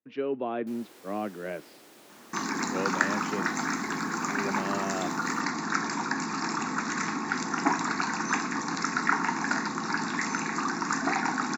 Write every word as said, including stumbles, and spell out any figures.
Joe Biden's progress. Joe Manchin. Come on.